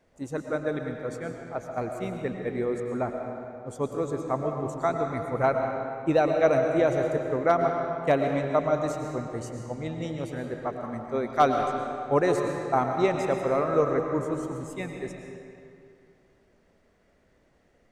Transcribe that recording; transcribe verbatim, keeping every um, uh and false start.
dice el plan de alimentación, hasta el fin del periodo escolar. Nosotros estamos buscando mejorar y dar garantías a este programa que alimenta a más de cincuenta y cinco mil niños en el departamento de Caldas. Por eso también se aprobaron los recursos suficientes